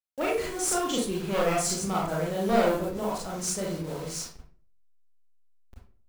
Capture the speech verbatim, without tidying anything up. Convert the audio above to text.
"When can the soldiers be here?" asked his mother in a low but not unsteady voice.